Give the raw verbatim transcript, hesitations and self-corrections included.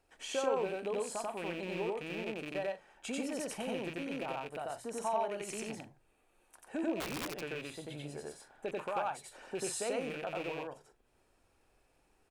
show the, those suffering in your community that Jesus came to be God with us this holiday season. Who will you introduce to Jesus, the Christ, the Savior of the world?